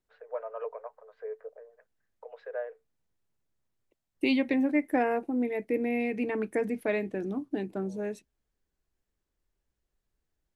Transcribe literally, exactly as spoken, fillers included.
Sí, bueno, no lo conozco, no sé eh, cómo será él. Sí, yo pienso que cada familia tiene dinámicas diferentes, ¿no? Mm, Entonces,